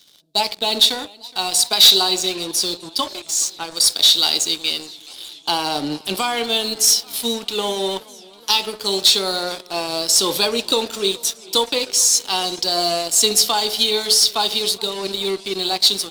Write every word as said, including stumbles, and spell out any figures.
backbencher, uh, specializing in certain topics. I was specializing in um, environment, food law, agriculture, uh, so very concrete topics. And uh, since five years, five years ago in the European elections, or